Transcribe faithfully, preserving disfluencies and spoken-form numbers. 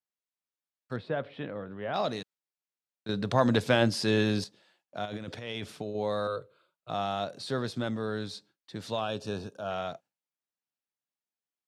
perception or the reality is the Department of Defense is uh, going to pay for uh, service members to fly to uh,